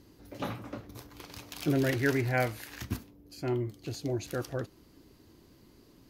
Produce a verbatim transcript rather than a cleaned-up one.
And then right here we have some just more spare parts.